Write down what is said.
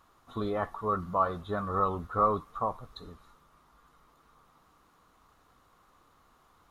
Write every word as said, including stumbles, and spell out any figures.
Partly acquired by General Growth Properties.